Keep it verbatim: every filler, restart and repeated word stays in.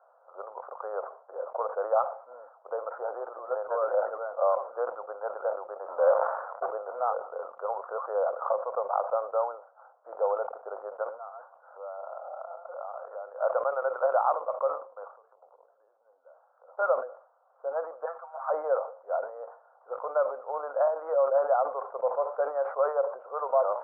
الجنوب افريقيه يعني كره سريعه ودايما فيها ديربي بين النادي الاهلي اه ديربي بين النادي الاهلي وبين وبين الجنوب افريقيا يعني خاصه مع سان داونز في جولات كتيره جدا. ف يعني اتمنى النادي الاهلي على الاقل ما يخسرش المباراه باذن الله. بيراميدز السنه دي بدايته محيره، يعني اذا كنا بنقول الاهلي او الاهلي عنده ارتباطات ثانيه شويه بتشغله بعض